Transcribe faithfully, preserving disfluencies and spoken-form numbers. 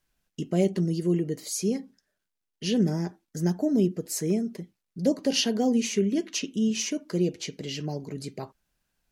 И поэтому его любят все – жена, знакомые и пациенты. Доктор шагал еще легче и еще крепче прижимал к груди покойника.